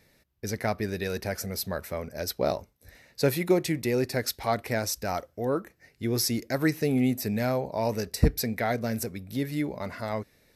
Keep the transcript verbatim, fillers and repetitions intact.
is a copy of the Daily Text on a smartphone as well. So if you go to daily text podcast dot org, you will see everything you need to know, all the tips and guidelines that we give you on how